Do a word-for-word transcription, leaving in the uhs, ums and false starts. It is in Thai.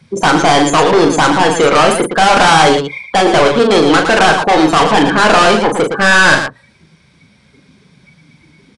สามแสนสองหมื่นสามพันสี่ร้อยสิบเก้ารายตั้งแต่วันที่หนึ่งมกราคมสองพันห้าร้อยหกสิบห้า